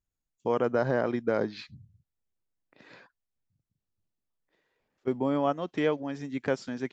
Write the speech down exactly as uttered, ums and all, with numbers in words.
fora da realidade. Foi bom, eu anotei algumas indicações aqui